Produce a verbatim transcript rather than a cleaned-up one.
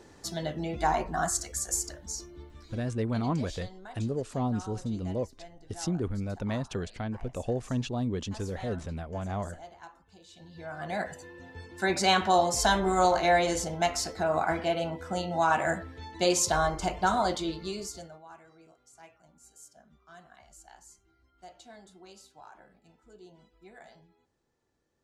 of new diagnostic systems. But as they went on with it, and little Franz listened and looked, it seemed to him that the master was trying to put the whole French language into their heads in that one hour. Here on Earth. For example, some rural areas in Mexico are getting clean water based on technology used in the water recycling system on I S S that turns wastewater, including urine,